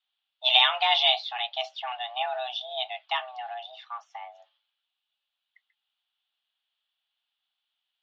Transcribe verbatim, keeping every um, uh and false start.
Il est engagé sur les questions de néologie et de terminologie française.